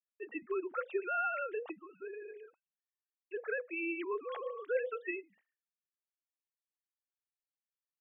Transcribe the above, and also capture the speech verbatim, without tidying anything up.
de tipo educacional, de tipo de, de creativo, ¿no? De eso sí.